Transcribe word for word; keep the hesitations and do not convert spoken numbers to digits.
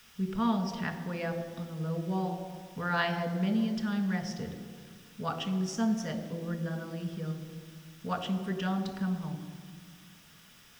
We paused halfway up on a low wall, where I had many a time rested, watching the sunset over Nunneley Hill, watching for John to come home.